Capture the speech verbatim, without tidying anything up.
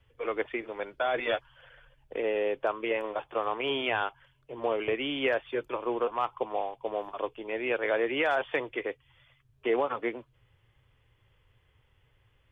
todo lo que es indumentaria, eh, también gastronomía, mueblerías y otros rubros más como como marroquinería, regalería, hacen que que bueno que